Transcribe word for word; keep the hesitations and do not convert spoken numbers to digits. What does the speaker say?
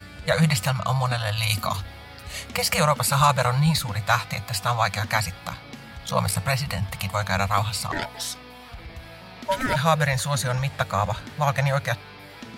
Ja yhdistelmä on monelle liikaa. Keski-Euroopassa Haber on niin suuri tähti, että sitä on vaikea käsittää. Suomessa presidenttikin voi käydä rauhassa alemassa. Haberin suosion mittakaava valkeni oikein